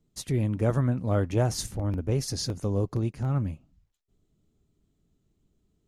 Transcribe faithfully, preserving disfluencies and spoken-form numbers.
Industry and government largesse form the basis of the local economy.